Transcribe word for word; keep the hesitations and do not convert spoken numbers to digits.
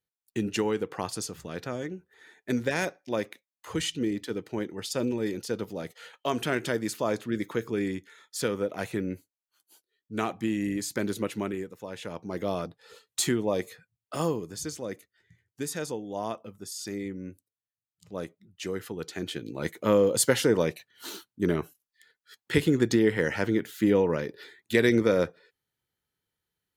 enjoy the process of fly tying. And that like pushed me to the point where suddenly, instead of like, oh, I'm trying to tie these flies really quickly so that I can not be spend as much money at the fly shop, my God, to like, oh, this is like, this has a lot of the same like joyful attention, like, uh, especially like, you know, picking the deer hair, having it feel right, getting the,